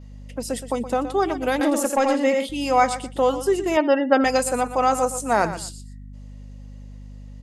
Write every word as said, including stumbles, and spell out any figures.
As pessoas põem tanto olho grande, você pode ver que eu acho que todos os ganhadores da Mega Sena foram assassinados.